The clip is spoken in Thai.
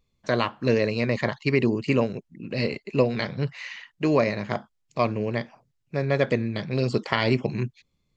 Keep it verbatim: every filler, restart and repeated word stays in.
จะหลับเลยอะไรเงี้ยในขณะที่ไปดูที่โรงเอ่อโรงหนังด้วยนะครับตอนนู้นเนี่ยนั่นน่าจะเป็นหนังเรื่องสุดท้ายที่ผม